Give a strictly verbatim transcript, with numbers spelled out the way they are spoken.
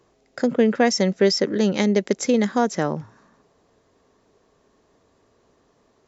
Cochrane Crescent, Prinsep Link and The Patina Hotel.